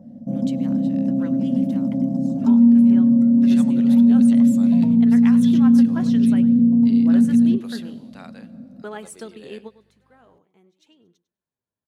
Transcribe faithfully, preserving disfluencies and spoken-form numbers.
Non ci piace. The relief. Diciamo che lo studio mi fa fare and they're asking lots of questions like, what does this mean for me? Will I still be able to